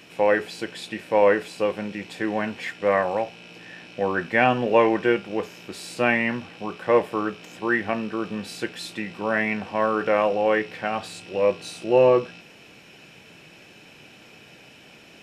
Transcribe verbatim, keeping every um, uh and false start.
five sixty-five seventy-two inch barrel. We're again loaded with the same recovered three hundred sixty grain hard alloy cast lead slug.